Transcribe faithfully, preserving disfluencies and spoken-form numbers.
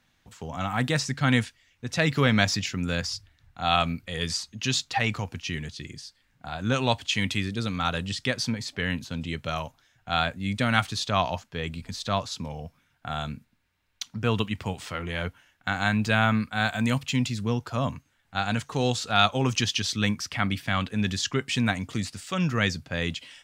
helpful. And I guess the kind of the takeaway message from this um, is just take opportunities, uh, little opportunities. It doesn't matter. Just get some experience under your belt. Uh, you don't have to start off big. You can start small, um, build up your portfolio, and um, uh, and the opportunities will come. Uh, and of course, uh, all of Just Just links can be found in the description. That includes the fundraiser page